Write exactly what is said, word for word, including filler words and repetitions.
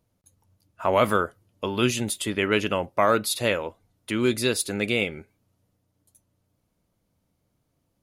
However, allusions to the original "Bard's Tale" do exist in the game.